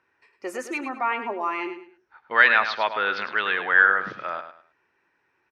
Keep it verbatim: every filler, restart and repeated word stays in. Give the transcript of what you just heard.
Does this mean we're buying Hawaiian? Well, right now, SWAPA isn't really aware of... Uh...